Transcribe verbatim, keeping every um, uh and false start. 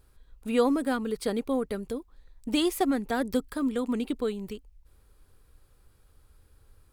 వ్యోమగాములు చనిపోవటంతో దేశమంతా దుఖంలో మునిగిపోయింది.